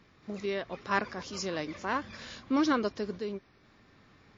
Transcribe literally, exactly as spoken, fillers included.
Mówię o parkach i zieleńcach. Można do tych dyń